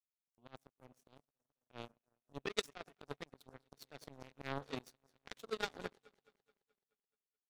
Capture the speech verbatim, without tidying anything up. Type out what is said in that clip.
lots of fun stuff. Uh, the biggest topic that I think is worth discussing right now is actually not what